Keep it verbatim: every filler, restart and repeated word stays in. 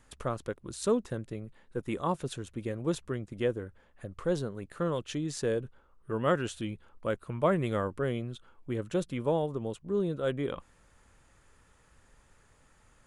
This prospect was so tempting that the officers began whispering together, and presently Colonel Cheese said, "Your Majesty, by combining our brains, we have just evolved the most brilliant idea."